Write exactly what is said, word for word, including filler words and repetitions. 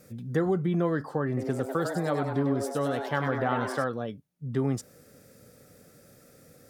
there would be no recordings because the first thing I would do is throw that camera down and start like doing